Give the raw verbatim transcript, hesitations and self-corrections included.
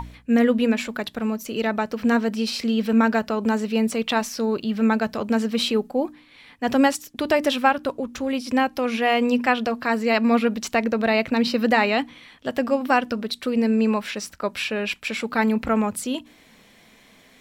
My lubimy szukać promocji i rabatów, nawet jeśli wymaga to od nas więcej czasu i wymaga to od nas wysiłku. Natomiast tutaj też warto uczulić na to, że nie każda okazja może być tak dobra, jak nam się wydaje. Dlatego warto być czujnym mimo wszystko przy, przy szukaniu promocji.